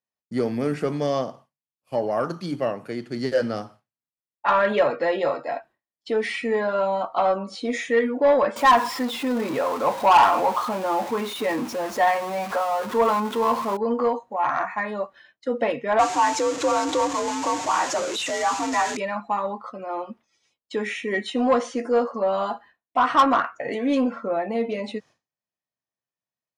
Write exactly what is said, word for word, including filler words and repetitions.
有没有什么好玩儿的地方可以推荐呢？啊，有的有的，就是嗯，其实如果我下次去旅游的话，我可能会选择在那个多伦多和温哥华，还有就北边的话就多伦多和温哥华走一圈，然后南边的话我可能就是去墨西哥和巴哈马的运河那边去。